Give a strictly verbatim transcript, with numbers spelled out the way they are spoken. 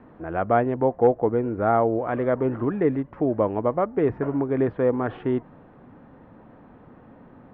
nalabanye bogogo bendzawo aleka bedlulele ithuba ngoba babe sebemukeliswe emashidi